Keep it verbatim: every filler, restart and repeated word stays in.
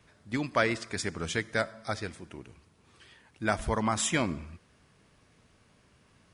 de un país que se proyecta hacia el futuro. La formación